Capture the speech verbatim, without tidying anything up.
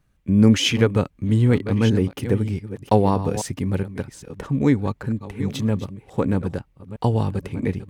ꯅꯨꯡꯁꯤꯔꯕ ꯃꯤꯑꯣꯏ ꯑꯃ ꯂꯩꯈꯤꯗꯕꯒꯤ ꯑꯋꯥꯕ ꯑꯁꯤꯒꯤ ꯃꯔꯛꯇ ꯊꯝꯃꯣꯏ-ꯋꯥꯈꯟ ꯊꯦꯝꯖꯤꯟꯅꯕ ꯍꯣꯠꯅꯕꯗ ꯑꯋꯥꯕ ꯊꯦꯡꯅꯔꯤ꯫